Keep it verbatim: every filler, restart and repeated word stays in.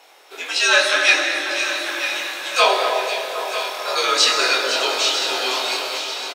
你们现在随便一到那个现在的移动系统。